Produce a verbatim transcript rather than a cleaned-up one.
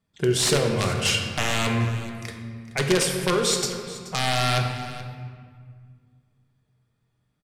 There's so much. Um, I guess first, uh,